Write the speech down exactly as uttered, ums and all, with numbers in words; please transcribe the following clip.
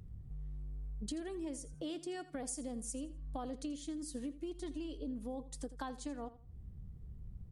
During his eight-year presidency, politicians repeatedly invoked the culture of